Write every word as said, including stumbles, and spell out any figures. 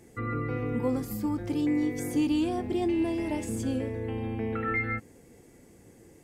Голос утренний в серебряной росе